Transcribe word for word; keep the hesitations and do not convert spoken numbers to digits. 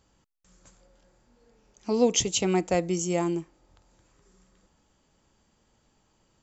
лучше чем эта обезьяна